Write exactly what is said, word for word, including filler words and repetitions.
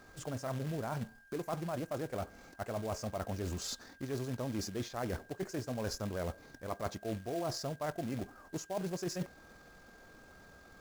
Eles começaram a murmurar pelo fato de Maria fazer aquela, aquela boa ação para com Jesus. E Jesus então disse, deixai-a, por que, que vocês estão molestando ela? Ela praticou boa ação para comigo. Os pobres vocês sempre...